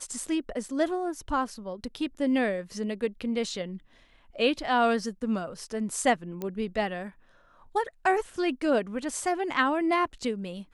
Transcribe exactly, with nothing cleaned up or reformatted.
to sleep as little as possible to keep the nerves in a good condition. Eight hours at the most, and seven would be better. What earthly good would a seven-hour nap do me?